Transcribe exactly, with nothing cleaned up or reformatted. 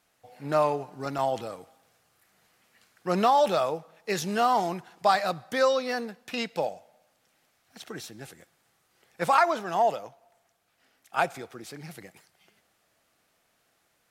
know Ronaldo. Ronaldo is known by a billion people. That's pretty significant. If I was Ronaldo, I'd feel pretty significant.